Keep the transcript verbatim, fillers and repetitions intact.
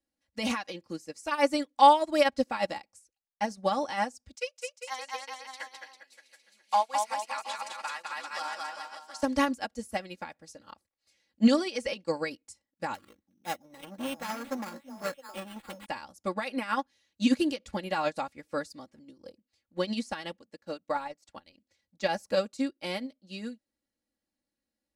They have inclusive sizing all the way up to five X, as well as petite. Always sometimes up to seventy-five percent off. Nuuly is a great value at ninety-eight dollars a month for any styles. But right now, you can get twenty dollars off your first month of Nuuly when you sign up with the code brides twenty. Just go to N U